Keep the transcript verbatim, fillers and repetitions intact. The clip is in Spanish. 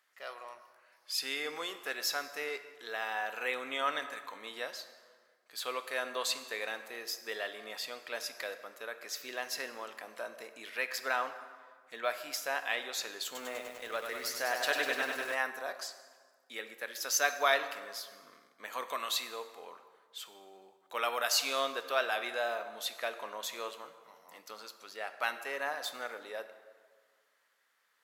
Cabrón. Sí, muy interesante la reunión, entre comillas, que solo quedan dos integrantes de la alineación clásica de Pantera, que es Phil Anselmo, el cantante, y Rex Brown, el bajista. A ellos se les une el baterista Charlie Benante de Anthrax y el guitarrista Zakk Wylde, quien es mejor conocido por su colaboración de toda la vida musical con Ozzy Osbourne. Entonces, pues ya, Pantera es una realidad